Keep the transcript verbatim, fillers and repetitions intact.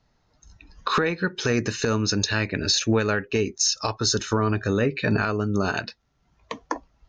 Crager played the film's antagonist, Willard Gates, opposite Veronica Lake and Alan Ladd.